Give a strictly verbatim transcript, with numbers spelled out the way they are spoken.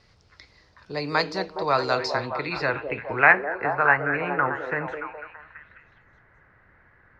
La imatge actual del Sant Crist articulat és de l'any mil nou-cents quaranta.